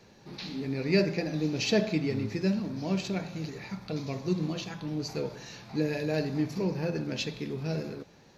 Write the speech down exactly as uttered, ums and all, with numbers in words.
يعني الرياضي كان عنده مشاكل يعني في ذهنه وماش راح يحقق المردود وماش يحقق المستوى العالي. من فروض هذه المشاكل وهذا